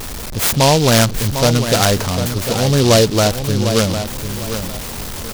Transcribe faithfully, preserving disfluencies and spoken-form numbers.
The small lamp in front of the icon was the only light left in the room.